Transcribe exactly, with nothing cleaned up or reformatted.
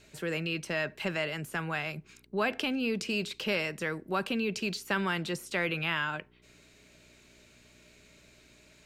where they need to pivot in some way. What can you teach kids, or what can you teach someone just starting out